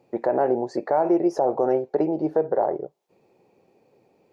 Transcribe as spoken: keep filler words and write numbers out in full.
I canali musicali risalgono ai primi di febbraio.